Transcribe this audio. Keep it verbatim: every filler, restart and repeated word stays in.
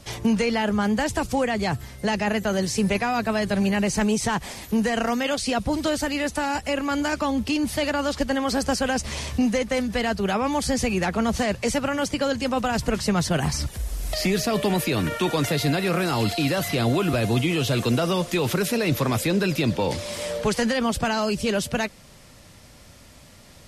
de la hermandad. Está fuera ya la carreta del Sin Pecado, acaba de terminar esa misa de romeros y a punto de salir esta hermandad con quince grados que tenemos a estas horas de temperatura. Vamos enseguida a conocer ese pronóstico del tiempo para las próximas horas. Sirsa Automoción, tu concesionario Renault y Dacia en Huelva y Bollullos al Condado, te ofrece la información del tiempo. Pues tendremos para hoy cielos prácticos